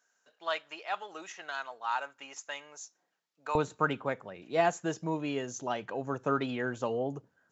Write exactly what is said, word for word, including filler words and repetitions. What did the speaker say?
like, the evolution on a lot of these things goes pretty quickly. Yes, this movie is, like, over thirty years old,